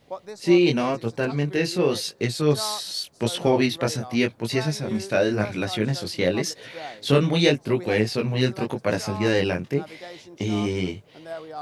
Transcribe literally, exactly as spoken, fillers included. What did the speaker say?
Sí, no, totalmente esos, esos, pues, hobbies, pasatiempos y esas amistades, las relaciones sociales, son muy al truco, ¿eh? Son muy al truco para salir adelante. Eh,